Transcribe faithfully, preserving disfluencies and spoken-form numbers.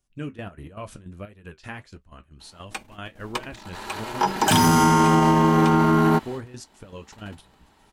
No doubt he often invited attacks upon himself by irrational for his fellow tribesmen.